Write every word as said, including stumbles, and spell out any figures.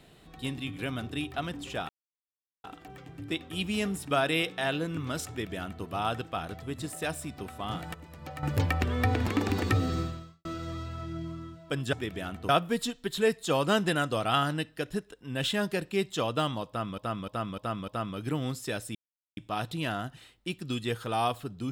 ਕੇਂਦਰੀ ਗ੍ਰਹਿ ਮੰਤਰੀ ਅਮਿਤ ਸ਼ਾਹ ਤੇ ਈਵੀਐਮਸ ਬਾਰੇ ਐਲਨ ਮਸਕ ਦੇ ਬਿਆਨ ਤੋਂ ਬਾਅਦ ਭਾਰਤ ਵਿੱਚ ਸਿਆਸੀ ਤੂਫਾਨ। ਪੰਜਾਬ ਦੇ ਬਿਆਨ ਤੋਂ ਬਾਅਦ ਵਿੱਚ ਪਿਛਲੇ ਚੌਦਾਂ ਦਿਨਾਂ ਦੌਰਾਨ ਕਥਿਤ ਨਸ਼ਿਆਂ ਕਰਕੇ ਚੌਦਾਂ ਮੌਤਾਂ ਮਤਾਂ ਮਤਾਂ ਮਤਾਂ ਮਤਾਂ ਮਗਰੋਂ ਸਿਆਸੀ ਪਾਰਟੀਆਂ ਇੱਕ ਦੂਜੇ ਖਿਲਾਫ